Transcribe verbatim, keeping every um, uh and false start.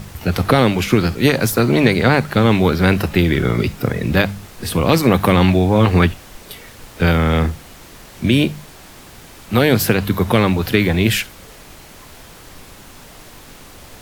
Tehát a Kalambó sorozat, ugye ezt az mindenki, hát Kalambó, ez ment a tévében, mit tudom én, de szóval az van a Kalambóval, hogy ö, mi nagyon szerettük a Kalambót régen is,